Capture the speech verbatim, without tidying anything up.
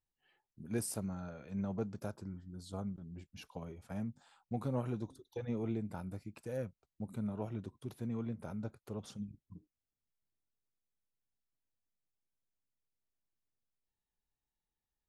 لسه ما النوبات بتاعت الذهان مش مش قويه، فاهم؟ ممكن اروح لدكتور تاني يقول لي انت عندك اكتئاب، ممكن اروح لدكتور تاني يقول لي انت عندك اضطراب ثنائي.